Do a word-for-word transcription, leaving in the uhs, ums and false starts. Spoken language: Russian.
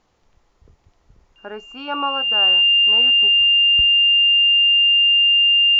россия молодая на ютуб